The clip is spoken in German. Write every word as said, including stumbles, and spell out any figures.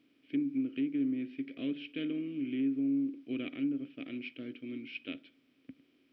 finden regelmäßig Ausstellungen, Lesungen oder andere Veranstaltungen statt.